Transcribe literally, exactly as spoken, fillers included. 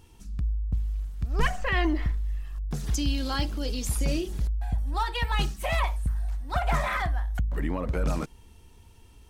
Listen! Do you like what you see? Look at my tits! Look at them! Or do you want to bet on the